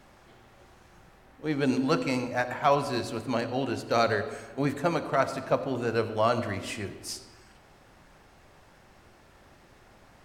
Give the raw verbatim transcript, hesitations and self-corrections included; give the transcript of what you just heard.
We've been looking at houses with my oldest daughter, and we've come across a couple that have laundry chutes.